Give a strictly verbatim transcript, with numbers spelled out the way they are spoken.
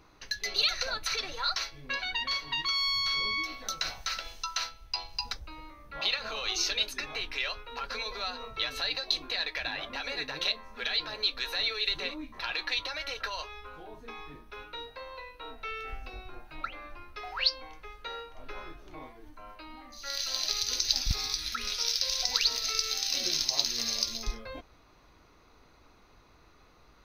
ピラフを作るよ。ピラフを一緒に作っていくよ。パクモグは野菜が切ってあるから炒めるだけ。フライパンに具材を入れて軽く炒めていこう。